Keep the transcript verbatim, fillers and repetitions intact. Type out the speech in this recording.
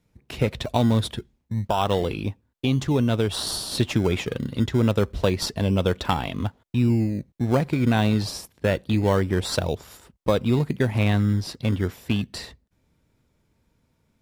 kicked almost bodily into another situation, into another place and another time. You recognize that you are yourself, but you look at your hands and your feet,